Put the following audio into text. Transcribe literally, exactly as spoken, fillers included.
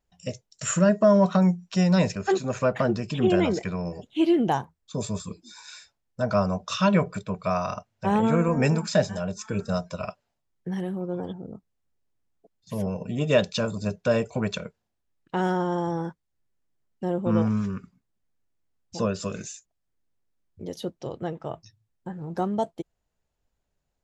えっと、フライパンは関係ないんですけど、普通のフライパンできるみたいなんでいけないんだ。すけど、いけるんだ。そうそうそう。なんかあの、火力とか、なんかいろいろめんどくさいですね、ああれ作るってなったら。あ、なるほど、なるほど。そそう、家でやっちゃうと絶対焦げちゃう。ああ、なるうーほど。ん、そうです、そうです。じゃあちょっとなんか、あの、頑張って